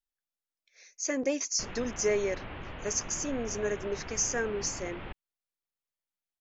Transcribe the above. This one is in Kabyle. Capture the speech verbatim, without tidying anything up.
Sanda ay tetteddu Lezzayer? D aseqsi i nezmer ad d-nefk ass-a n wussan.